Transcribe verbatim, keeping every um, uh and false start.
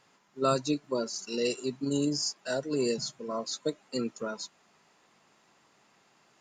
Logic was Ibn's earliest philosophic interest.